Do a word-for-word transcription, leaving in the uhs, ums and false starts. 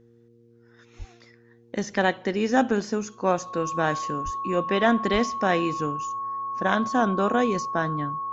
Es caracteritza pels seus costos baixos i opera en tres països: França, Andorra i Espanya.